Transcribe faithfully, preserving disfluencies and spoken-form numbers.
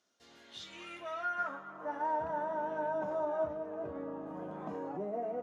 She walked out.